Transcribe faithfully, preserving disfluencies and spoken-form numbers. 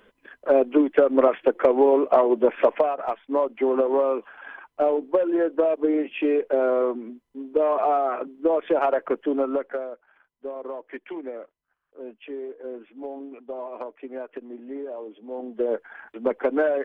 دوی ته مرسته کول او د سفر اسناد جوړول او بل دا به چې دا داسې حرکتونه لکه دا راکټونه چې زموږ د حاکمیت ملي او زموږ د ځمکنۍ